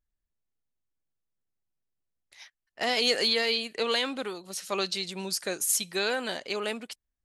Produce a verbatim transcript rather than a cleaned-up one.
É, e, e aí eu lembro, você falou de, de música cigana, eu lembro que